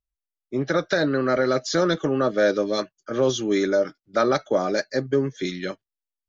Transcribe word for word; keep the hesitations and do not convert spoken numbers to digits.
Intrattenne una relazione con una vedova, Rose Wheeler, dalla quale ebbe un figlio.